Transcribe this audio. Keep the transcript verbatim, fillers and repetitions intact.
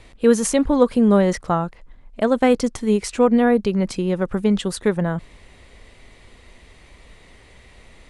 He was a simple-looking lawyer's clerk, elevated to the extraordinary dignity of a provincial scrivener.